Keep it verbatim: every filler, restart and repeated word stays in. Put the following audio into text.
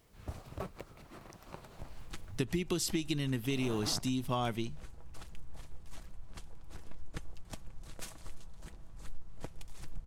The people speaking in the video is Steve Harvey,